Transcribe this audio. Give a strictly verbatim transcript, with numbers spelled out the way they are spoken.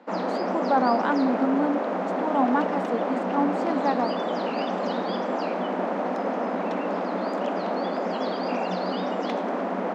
शुक्रबाराव आं नुदोंमोन स्ट'रआव माखासे डिसकाउन्ट सेल जागोन।